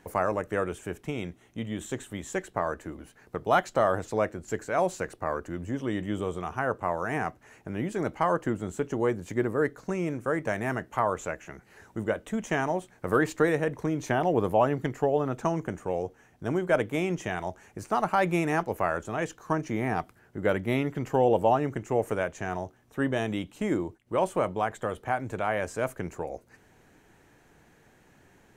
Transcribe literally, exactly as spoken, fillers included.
fire like the Artis fifteen, you'd use six V six power tubes, but Blackstar has selected six L six power tubes. Usually you'd use those in a higher power amp, and they're using the power tubes in such a way that you get a very clean, very dynamic power section. We've got two channels, a very straight ahead clean channel with a volume control and a tone control, and then we've got a gain channel. It's not a high gain amplifier, it's a nice crunchy amp. We've got a gain control, a volume control for that channel, three band E Q. We also have Blackstar's patented I S F control.